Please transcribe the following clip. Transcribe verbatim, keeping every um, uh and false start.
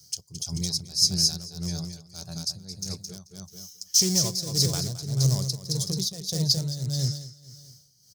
조금 정리해서 말씀을 나눠보면 좋겠다라는 생각이 들었고요. 주이명 업체들이 많아지는 건 어쨌든 소비자 입장에서는